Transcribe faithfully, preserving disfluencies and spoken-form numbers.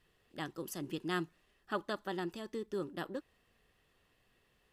Đảng Cộng sản Việt Nam, học tập và làm theo tư tưởng đạo đức